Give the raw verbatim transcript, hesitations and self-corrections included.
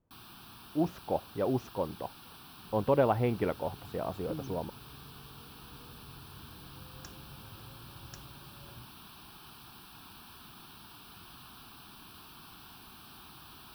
usko ja uskonto on todella henkilökohtaisia asioita mm. Suoma.